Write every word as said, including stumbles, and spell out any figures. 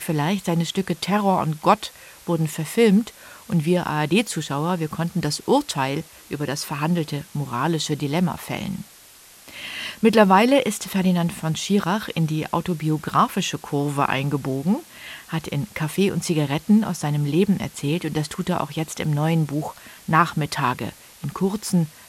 Vielleicht seine Stücke Terror und Gott wurden verfilmt und wir A R D-Zuschauer, wir konnten das Urteil über das verhandelte moralische Dilemma fällen. Mittlerweile ist Ferdinand von Schirach in die autobiografische Kurve eingebogen, hat in Kaffee und Zigaretten aus seinem Leben erzählt und das tut er auch jetzt im neuen Buch Nachmittage, in kurzen,